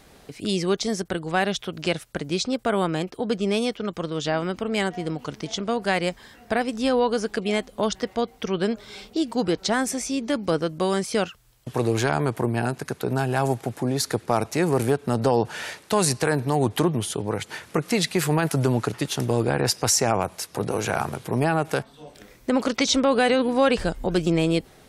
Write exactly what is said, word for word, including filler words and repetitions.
И излъчен за преговарящ от ГЕРБ в предишния парламент, обединението на Продължаваме промяната и Демократична България прави диалога за кабинет още по-труден и губят шанса си да бъдат балансьор. Продължаваме промяната като една ляво-популистка партия, вървят надолу. Този тренд много трудно се обръща. Практически в момента Демократична България спасяват Продължаваме промяната. Демократична България отговориха. Обединението